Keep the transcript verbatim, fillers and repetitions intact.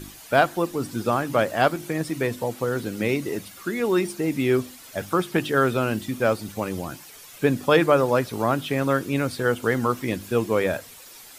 Bat Flip was designed by avid fantasy baseball players and made its pre-release debut at First Pitch Arizona in two thousand twenty-one. It's been played by the likes of Ron Chandler, Eno Saris, Ray Murphy, and Phil Goyette.